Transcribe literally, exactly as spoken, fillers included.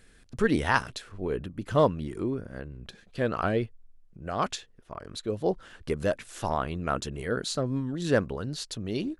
The pretty hat would become you, and can I not, if I am skillful, give that fine mountaineer some resemblance to me?"